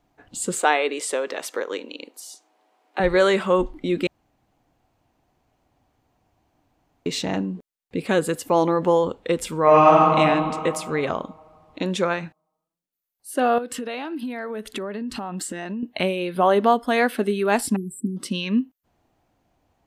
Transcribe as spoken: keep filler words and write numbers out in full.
society so desperately needs. I really hope you gain because it's vulnerable, it's raw, and it's real. Enjoy. So today I'm here with Jordan Thompson, a volleyball player for the U S national team.